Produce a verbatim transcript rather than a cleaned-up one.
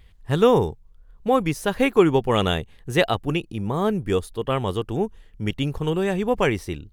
Hello! মই বিশ্বাসেই কৰিব পৰা নাই যে আপুনি ইমান ব্যস্ততাৰ মাজতো মিটিংখনলৈ আহিব পাৰিছিল!